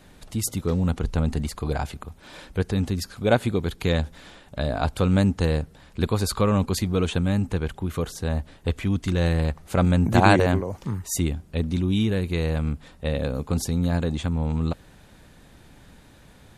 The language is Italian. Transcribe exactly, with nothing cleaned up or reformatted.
artistico e uno è prettamente discografico. Prettamente discografico perché eh, attualmente le cose scorrono così velocemente per cui forse è più utile frammentare, mm. sì, e diluire che eh, consegnare, diciamo, la